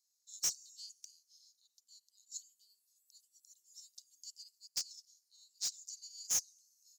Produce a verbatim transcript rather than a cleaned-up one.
ఆసన్నమైంది. అప్పుడు ఆ బ్రాహ్మణుడు పరుగు పరుగున అర్జునుని దగ్గరకు వచ్చి ఆ విషయం తెలియజేశాడు.